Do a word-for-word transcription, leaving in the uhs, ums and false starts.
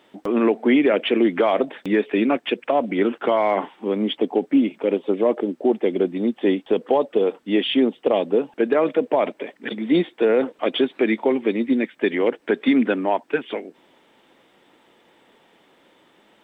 înlocuirea acelui gard. Este inacceptabil ca niște copii care se joacă în curtea grădiniței să poată ieși în stradă. Pe de altă parte, există acest pericol venit din exterior pe timp de noapte sau